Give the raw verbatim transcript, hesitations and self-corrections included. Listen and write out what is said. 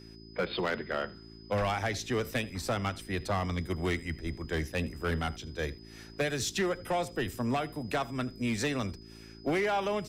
that's the way to go. All right. Hey, Stuart, thank you so much for your time and the good work you people do. Thank you very much indeed. That is Stuart Crosby from Local Government New Zealand. We are launching